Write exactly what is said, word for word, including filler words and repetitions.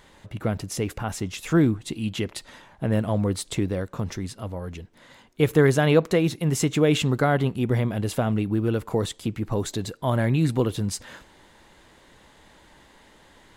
be granted safe passage through to Egypt and then onwards to their countries of origin. If there is any update in the situation regarding Ibrahim and his family, we will of course keep you posted on our news bulletins.